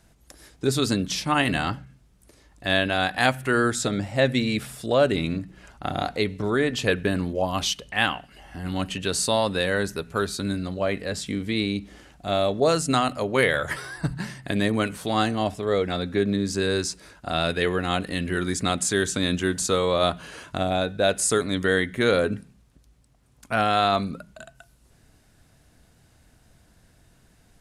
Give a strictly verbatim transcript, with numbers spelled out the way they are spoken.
This was in China, and uh, after some heavy flooding, uh, a bridge had been washed out. And what you just saw there is the person in the white S U V uh, was not aware, and they went flying off the road. Now the good news is uh, they were not injured, at least not seriously injured, so uh, uh, that's certainly very good. Um,